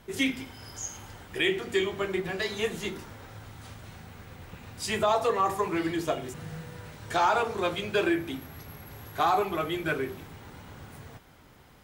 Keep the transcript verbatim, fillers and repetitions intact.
Is it great to Telugu Pandit? Yes, it. She is also not from Revenue Service. Karam Ravinder Reddy. Karam Ravinder Reddy.